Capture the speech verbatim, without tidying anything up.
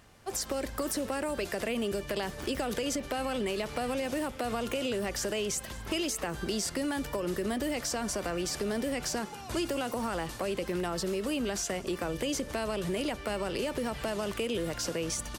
Sport kutsub aeroobikatreeningutele igal teisipäeval, neljapäeval ja pühapäeval kell üheksateist. Helista viiskümmend kolmkümmend üheksa sada viiskümmend üheksa või tule kohale Paide Gümnaasiumi võimlasse igal teisipäeval, neljapäeval ja pühapäeval kell üheksateist.